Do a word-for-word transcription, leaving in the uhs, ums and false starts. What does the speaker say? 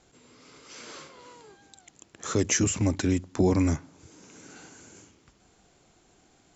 хочу смотреть порно